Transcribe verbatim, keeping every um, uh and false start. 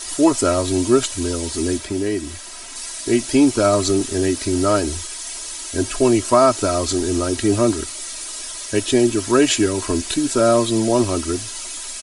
four thousand grist mills in eighteen eighty, eighteen thousand in eighteen ninety, and twenty-five thousand in nineteen hundred, a change of ratio from two thousand one hundred